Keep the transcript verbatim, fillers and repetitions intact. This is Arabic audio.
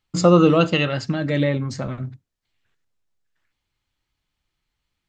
صدى دلوقتي غير اسماء جلال مثلا.